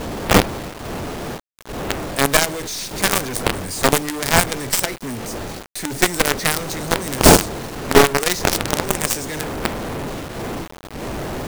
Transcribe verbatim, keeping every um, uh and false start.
And that which challenges holiness. So when you have an excitement to things that are challenging holiness, your relationship to holiness is going to